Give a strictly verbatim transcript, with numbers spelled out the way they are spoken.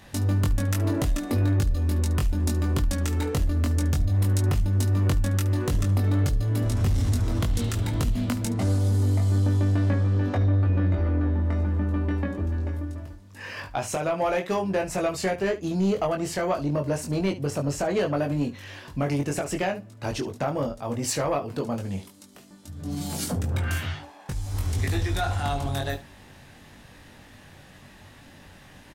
Assalamualaikum dan salam sejahtera. Ini Awani Sarawak lima belas minit bersama saya malam ini. Mari kita saksikan tajuk utama Awani Sarawak untuk malam ini. Kita juga uh, mengadakan